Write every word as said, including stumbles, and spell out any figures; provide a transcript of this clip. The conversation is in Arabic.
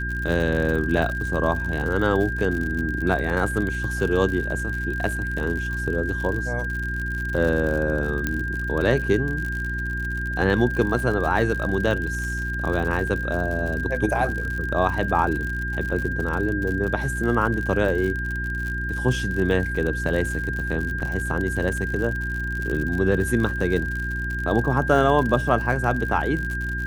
آه لا بصراحة يعني أنا ممكن، لا يعني أنا أصلا مش شخص رياضي للأسف للأسف يعني مش شخص رياضي خالص. اه آه ولكن أنا ممكن مثلا أبقى عايز أبقى مدرس، أو يعني عايز أبقى تحب دكتور تتعلم. مثلا، أو أحب أعلم، أحب جدا أعلم، لأن بحس إن أنا عندي طريقة إيه بتخش الدماغ كده بسلاسة كده، فاهم؟ بحس عندي سلاسة كده المدرسين محتاجينها. فممكن حتى أنا لو بشرح الحاجة ساعات بتعيد،